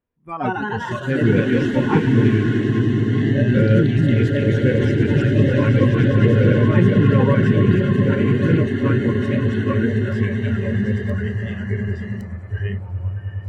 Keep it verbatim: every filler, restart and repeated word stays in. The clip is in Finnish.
Välätä.